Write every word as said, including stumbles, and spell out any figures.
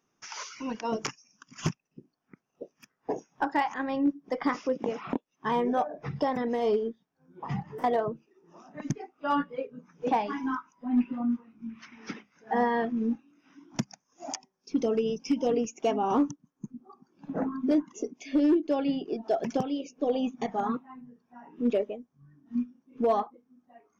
Oh my god. Okay, I'm in the caf with you. I am not gonna move. Hello. Okay. Um, two dollies, two dollies together. The two dolly, do, dolliest dollies ever. I'm joking. What?